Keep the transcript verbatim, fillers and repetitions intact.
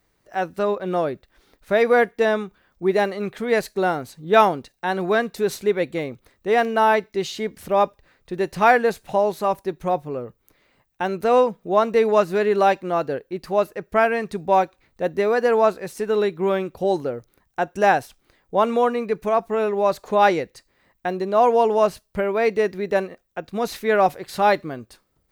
as though annoyed, favored them with an incurious glance, yawned, and went to sleep again. Day and night the ship throbbed to the tireless pulse of the propeller. And though one day was very like another, it was apparent to Buck that the weather was steadily growing colder. At last, one morning the propeller was quiet, and the narwhal was pervaded with an atmosphere of excitement.